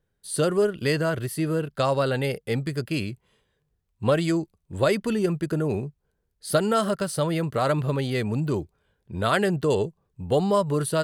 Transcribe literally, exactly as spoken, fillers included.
server లేదా receiver కావాలనే ఎంపికకి మరియు వైపులు ఎంపికను సన్నాహక సమయం ప్రారంభమయ్యే ముందు నాణెంతో బొమ్మ బొరుసా